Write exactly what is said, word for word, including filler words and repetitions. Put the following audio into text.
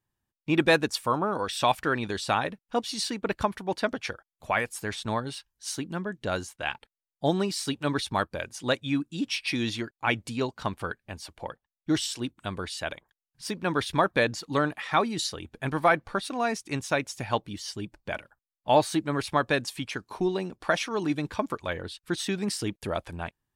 Need a bed that's firmer or softer on either side? Helps you sleep at a comfortable temperature. Quiets their snores? Sleep Number does that. Only Sleep Number smart beds let you each choose your ideal comfort and support, your Sleep Number setting. Sleep Number smart beds learn how you sleep and provide personalized insights to help you sleep better. All Sleep Number smart beds feature cooling, pressure-relieving comfort layers for soothing sleep throughout the night.